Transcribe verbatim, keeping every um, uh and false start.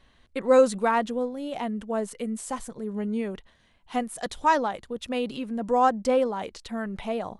It rose gradually and was incessantly renewed, hence a twilight which made even the broad daylight turn pale.